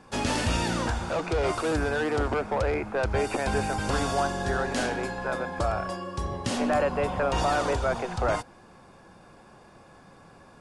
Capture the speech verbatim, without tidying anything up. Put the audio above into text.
Okay, clear to Narita reversal eight, uh, bay transition three one zero, United eight seven five. United eight seven five, readback is correct.